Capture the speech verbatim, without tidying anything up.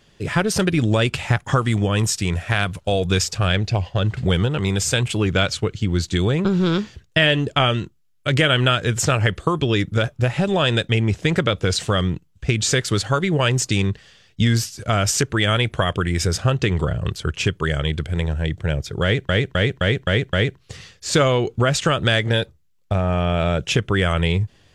How does somebody like ha- Harvey Weinstein have all this time to hunt women? I mean, essentially, that's what he was doing. Mm-hmm. And um, again, I'm not. It's not hyperbole. The the headline that made me think about this from Page Six was Harvey Weinstein used uh, Cipriani properties as hunting grounds, or Cipriani, depending on how you pronounce it. Right, right, right, right, right, right. So, restaurant magnate uh, Cipriani